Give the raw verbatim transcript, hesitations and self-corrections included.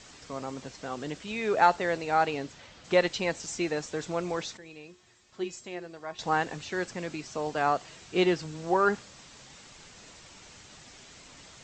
what's going on with this film. And if you out there in the audience get a chance to see this, there's one more screening. Please stand in the rush line. I'm sure it's going to be sold out. It is worth